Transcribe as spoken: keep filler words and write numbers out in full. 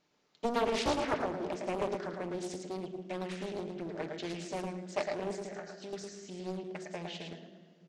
In addition, however, we extended the company's sixteen entry into adjacent segments such as juice sealing expansion.